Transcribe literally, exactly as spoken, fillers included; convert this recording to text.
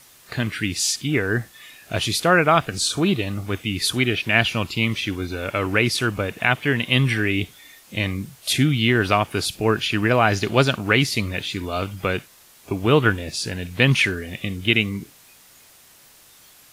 country skier. Uh, she started off in Sweden with the Swedish national team. She was a, a racer, but after an injury and two years off the sport, she realized it wasn't racing that she loved, but the wilderness and adventure and, and getting